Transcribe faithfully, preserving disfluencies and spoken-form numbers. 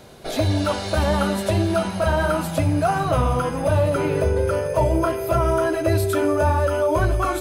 Jingle bells, jingle bells, jingle all the way.